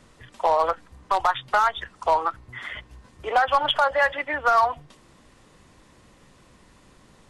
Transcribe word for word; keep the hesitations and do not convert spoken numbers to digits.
escolas, são bastante escolas, e nós vamos fazer a divisão